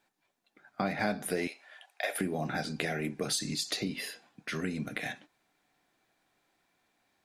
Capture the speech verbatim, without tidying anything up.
I had the "everyone has Gary Bussey's teeth" dream again.